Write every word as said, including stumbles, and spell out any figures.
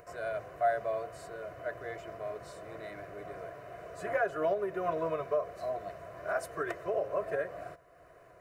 Uh, fireboats, uh, recreation boats, you name it, we do it. So you guys are only doing aluminum boats? Only. That's pretty cool. Okay.